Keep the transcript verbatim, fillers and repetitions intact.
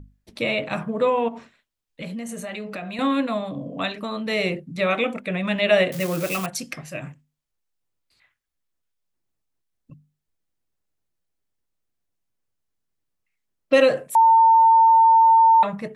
Que a juro es necesario un camión o, o algo donde llevarla porque no hay manera de, de volverla más chica. O sea, pero aunque